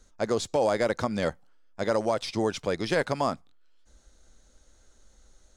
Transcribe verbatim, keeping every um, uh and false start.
I go, Spo, I got to come there. I got to watch George play. He goes, yeah, come on.